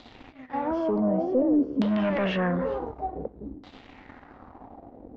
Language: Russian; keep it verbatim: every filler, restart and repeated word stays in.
Сильно-сильно-сильно обожаю.